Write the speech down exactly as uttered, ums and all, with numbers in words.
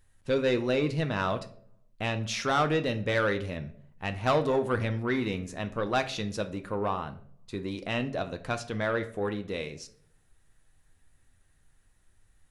So they laid him out, and shrouded and buried him, and held over him readings and perlections of the Quran, to the end of the customary forty days.